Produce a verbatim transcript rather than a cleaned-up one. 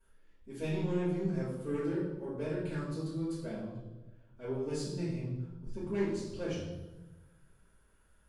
If any one of you have further or better counsel to expound, I will listen to him with the greatest pleasure.